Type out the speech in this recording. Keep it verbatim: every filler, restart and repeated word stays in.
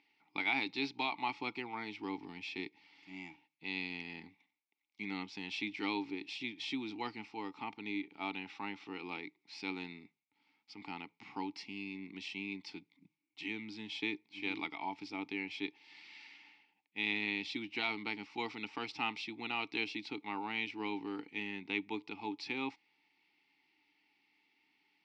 Like, I had just bought my fucking Range Rover and shit. Damn. And, you know what I'm saying, she drove it. She she was working for a company out in Frankfurt, like, selling some kind of protein machine to gyms and shit. She had, like, an office out there and shit. And she was driving back and forth. And the first time she went out there, she took my Range Rover, and they booked a hotel.